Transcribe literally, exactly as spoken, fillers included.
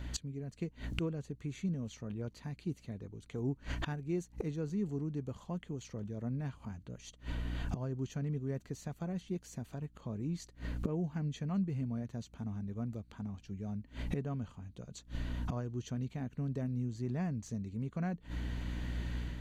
می‌گیرد که دولت پیشین استرالیا تاکید کرده بود که او هرگز اجازه ورود به خاک استرالیا را نخواهد داشت. آقای بوچانی میگوید که سفرش یک سفر کاری است و او همچنان به حمایت از پناهندگان و پناهجویان ادامه خواهد داد. آقای بوچانی که اکنون در نیوزیلند زندگی می‌کند